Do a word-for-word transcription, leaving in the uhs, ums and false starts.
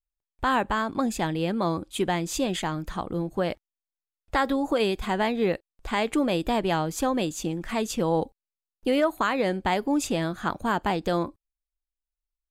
八二八梦想联盟举办线上讨论会。大都会台湾日，台驻美代表萧美琴开球。纽约华人白宫前喊话拜登。